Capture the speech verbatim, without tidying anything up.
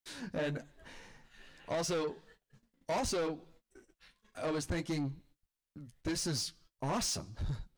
And also, also, I was thinking, this is awesome.